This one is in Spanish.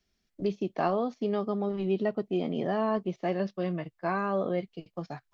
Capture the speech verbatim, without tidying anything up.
visitado, sino como vivir la cotidianidad, quizá ir al supermercado, ver qué cosas